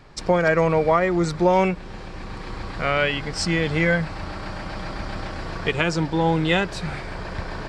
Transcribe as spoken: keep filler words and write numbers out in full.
At this point, I don't know why it was blown. Uh, you can see it here. It hasn't blown yet.